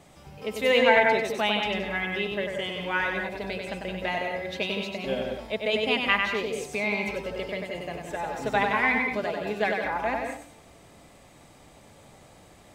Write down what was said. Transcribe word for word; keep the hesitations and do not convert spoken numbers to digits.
It's really hard to explain to an R and D person why we have to make something better or change things yeah. if they can't actually experience what the difference is themselves. So by hiring people that use our products,